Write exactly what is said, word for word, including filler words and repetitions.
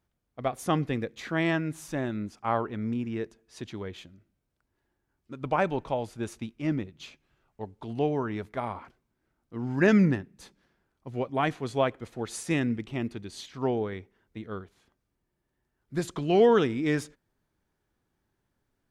about something that transcends our immediate situation. The Bible calls this the image or glory of God, the remnant of what life was like before sin began to destroy the earth. This glory is